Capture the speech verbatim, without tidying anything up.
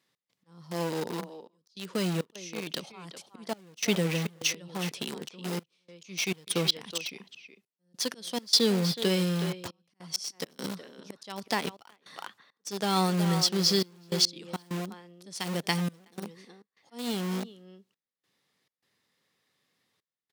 然后有机会有趣的话题，遇到有趣的人、有趣的话题，我就会继续的做下去。这个算是我对 podcast 的一个交代吧。不知道你们是不是也喜欢这三个单元呢？欢迎